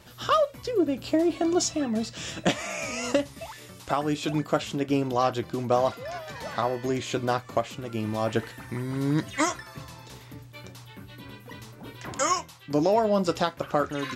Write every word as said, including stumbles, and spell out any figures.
How do they carry endless hammers? Probably shouldn't question the game logic, Goombella. Probably should not question the game logic. Mm-hmm. The lower ones attack the partner,